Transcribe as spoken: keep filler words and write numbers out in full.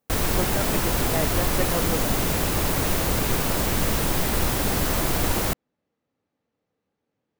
L'importante è che si legga secondo me.